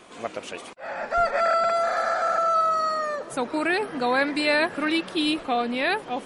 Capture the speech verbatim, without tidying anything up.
warto przejść. Są kury, gołębie, króliki, konie, owce.